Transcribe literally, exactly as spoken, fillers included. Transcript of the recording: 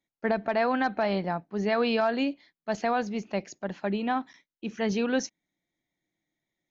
Prepareu una paella, poseu-hi oli, passeu els bistecs per farina i fregiu-los fins que quedin suaus.